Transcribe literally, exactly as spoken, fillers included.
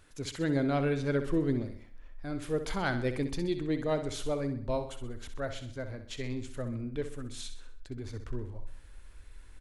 The stringer nodded his head approvingly, and for a time they continued to regard the swelling bulks with expressions that had changed from indifference to disapproval.